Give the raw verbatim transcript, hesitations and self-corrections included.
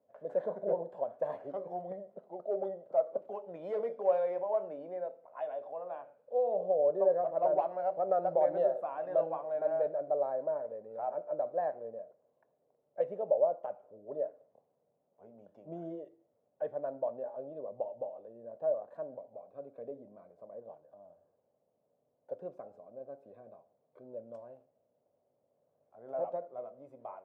ไม่ใช่เขากลัวมึงถอดใจเขากลัวมึงกูกลัวมึงแต่กลัวหนียังไม่กลัวเลยเพราะว่าหนีนี่นะตายหลายคนแล้วนะโอ้โหนี่นะครับระวังนะครับพนันบอลเนี่ยระวังเลยนะมันเป็นอันตรายมากเลยนี่อันดับแรกเลยเนี่ยไอ้ที่เขาบอกว่าตัดหูเนี่ยมีจริงมีไอ้พนันบอลเนี่ยเอางี้ดีกว่าเบาะเบาะเลยนะถ้าว่าขั้นเบาะเบาะเท่าที่เคยได้ยินมาในสมัยก่อนเนี่ยกระทืบสั่งสอนได้สักสี่ห้าดอกคือเงินน้อยอันนี้ระดับระดับยี่สิบบาท